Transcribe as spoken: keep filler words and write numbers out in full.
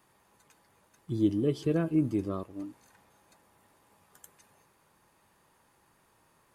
Yella kra i d-iḍerrun.